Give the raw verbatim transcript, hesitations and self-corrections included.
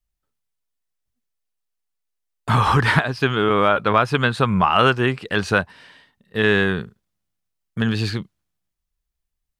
Åh, oh, der, er simpelthen, der var simpelthen så meget af det, ikke? Altså, øh, men hvis jeg skal